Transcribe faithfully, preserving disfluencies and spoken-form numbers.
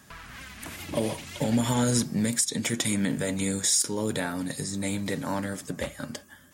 Omaha's mixed entertainment venue, Slowdown, is named in honor of the band.